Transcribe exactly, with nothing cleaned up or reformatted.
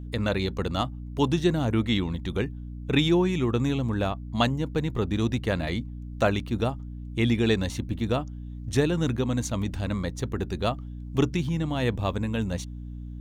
എന്നറിയപ്പെടുന്ന പൊതുജനാരോഗ്യ യൂണിറ്റുകൾ റിയോയിലുടനീളമുള്ള മഞ്ഞപ്പനി പ്രതിരോധിക്കാനായി തളിക്കുക, എലികളെ നശിപ്പിക്കുക, ജലനിർഗമന സംവിധാനം മെച്ചപ്പെടുത്തുക, വൃത്തിഹീനമായ ഭവനങ്ങൾ നശി